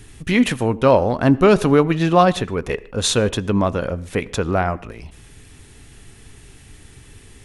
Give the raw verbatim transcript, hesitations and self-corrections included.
"Beautiful doll, and Bertha will be delighted with it," asserted the mother of Victor loudly.